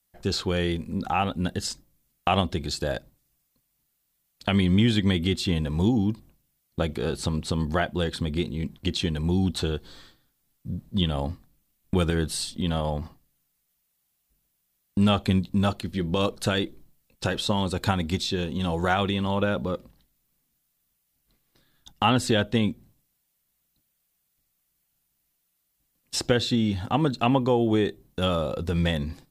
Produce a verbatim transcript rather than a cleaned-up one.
this way. I don't, it's, I don't think it's that. I mean, music may get you in the mood. Like uh, some, some rap lyrics may get you, get you in the mood to, you know, whether it's, you know, Knuck and Knuck if you're buck type type songs that kind of get you, you know, rowdy and all that. But honestly, I think, especially, I'm gonna I'm gonna go with uh, the men.